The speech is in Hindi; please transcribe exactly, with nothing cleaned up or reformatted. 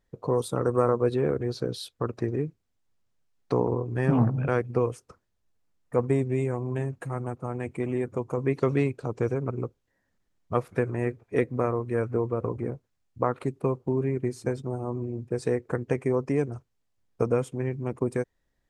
देखो साढ़े बारह बजे रिसेस पड़ती थी। तो मैं और हम्म। मेरा एक दोस्त कभी भी हमने खाना खाने के लिए तो कभी कभी खाते थे, मतलब हफ्ते में एक एक बार हो गया, दो बार हो गया। बाकी तो पूरी रिसेस में हम, जैसे एक घंटे की होती है ना, तो दस मिनट में कुछ